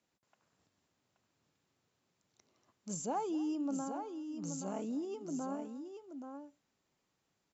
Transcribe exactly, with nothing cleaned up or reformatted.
взаимно взаимно взаимно